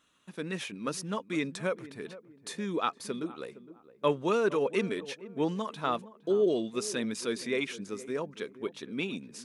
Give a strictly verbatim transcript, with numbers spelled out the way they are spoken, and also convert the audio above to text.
Definition must not be interpreted too absolutely. A word or image will not have all the same associations as the object which it means.